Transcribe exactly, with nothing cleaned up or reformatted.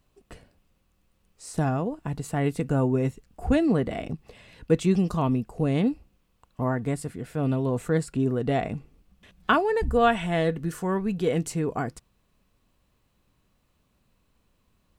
So I decided to go with Quinn Lede, but you can call me Quinn, or I guess if you're feeling a little frisky, Lede. I want to go ahead before we get into our t-